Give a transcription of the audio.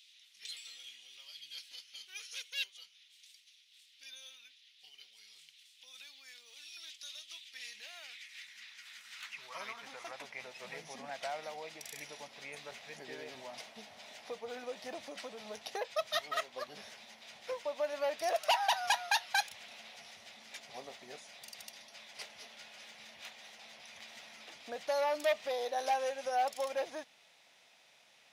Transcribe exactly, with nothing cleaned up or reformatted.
Mira, regalan igual la máquina. Otra. Pero... Pobre weón. Pobre weón, me está dando pena. Bueno, hace rato que lo trolé por una tabla, weón, y el Felipe construyendo al frente de él, weón. Fue por el vaquero, fue por el vaquero. Fue por el vaquero. ¿Cómo lo pillas? Me está dando pena, la verdad, pobre.